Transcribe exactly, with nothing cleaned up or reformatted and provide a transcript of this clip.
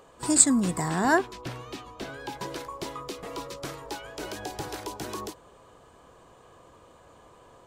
해줍니다.